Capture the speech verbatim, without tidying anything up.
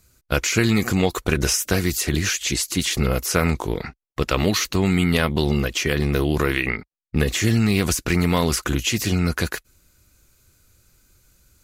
Отшельник мог предоставить лишь частичную оценку, потому что у меня был начальный уровень. Начальный я воспринимал исключительно как